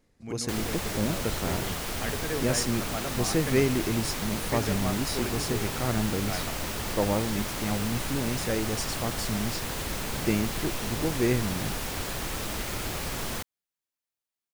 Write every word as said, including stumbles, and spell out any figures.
você luta contra, cara. E assim, você vê ele, eles fazendo isso e você vê, caramba, eles provavelmente têm alguma influência aí dessas facções dentro do governo, né?